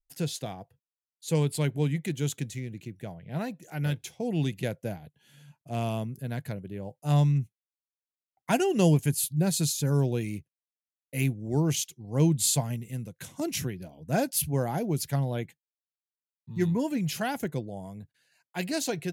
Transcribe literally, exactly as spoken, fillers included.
to stop. So it's like, well, you could just continue to keep going. And I, and I totally get that. Um, and that kind of a deal. Um, I don't know if it's necessarily a worst road sign in the country, though. That's where I was kind of like, mm. you're moving traffic along. I guess I could